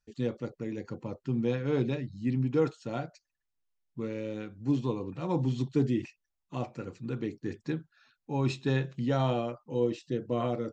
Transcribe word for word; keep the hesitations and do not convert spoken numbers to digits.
defne yapraklarıyla kapattım ve öyle yirmi dört saat e, buzdolabında, ama buzlukta değil, alt tarafında beklettim. O işte yağ, o işte baharat,